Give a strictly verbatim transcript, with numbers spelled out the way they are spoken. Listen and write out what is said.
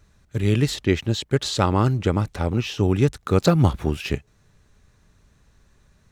Railway سٹیشنس پیٹھ سامان جمع تھونٕچ سہولیت کۭژاہ محفوظ چھےٚ؟